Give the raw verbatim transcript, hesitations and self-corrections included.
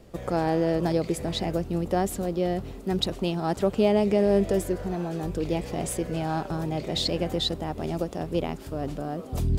Sokkal nagyobb biztonságot nyújt az, hogy nem csak néha a troki jelleggel öltözzük, hanem onnan tudják felszívni a, a nedvességet és a tápanyagot a virágföldből.